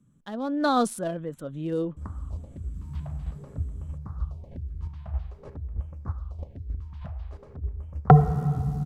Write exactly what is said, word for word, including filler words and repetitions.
I want no service of you.